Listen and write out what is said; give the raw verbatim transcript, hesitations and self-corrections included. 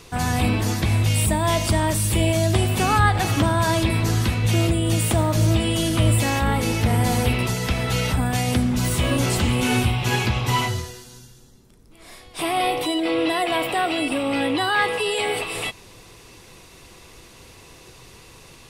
Such a silly thought of mine. Please, oh please, I beg, hun, teach me. Hey, can I laugh that you're not here?